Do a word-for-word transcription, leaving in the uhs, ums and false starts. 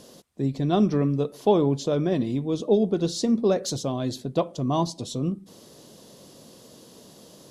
The conundrum that foiled so many was all but a simple exercise for Doctor Masterson.